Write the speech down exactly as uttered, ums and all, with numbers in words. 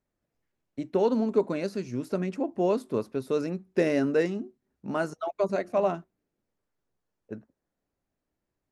E todo mundo que eu conheço é justamente o oposto. As pessoas entendem, mas não conseguem falar.